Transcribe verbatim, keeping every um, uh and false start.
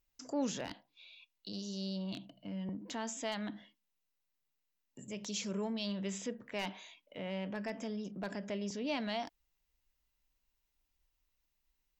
skórze. I czasem jakiś rumień, wysypkę bagateli- bagatelizujemy,